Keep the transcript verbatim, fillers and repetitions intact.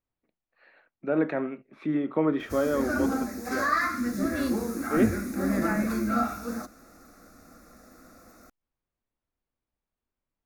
ده اللي كان فيه كوميدي شوية ومضحك وكده. ايه؟